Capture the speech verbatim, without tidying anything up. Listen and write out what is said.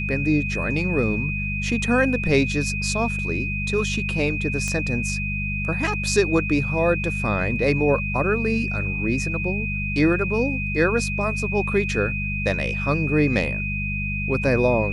in the adjoining room, she turned the pages softly till she came to the sentence, "Perhaps it would be hard to find a more utterly unreasonable, irritable, irresponsible creature than a hungry man." With a long